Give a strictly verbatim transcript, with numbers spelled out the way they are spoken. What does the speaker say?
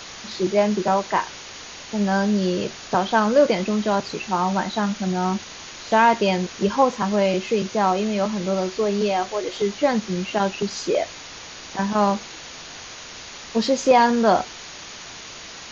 时间比较赶，可能你早上六点钟就要起床，晚上可能十二点以后才会睡觉，因为有很多的作业或者是卷子你需要去写。然后我是西安的。